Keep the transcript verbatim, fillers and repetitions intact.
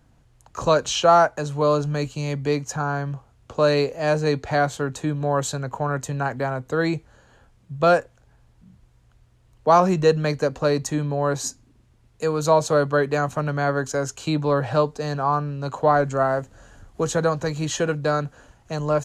clutch shot, as well as making a big-time play as a passer to Morris in the corner to knock down a three. But while he did make that play to Morris, it was also a breakdown from the Mavericks as Keebler helped in on the quad drive, which I don't think he should have done, and left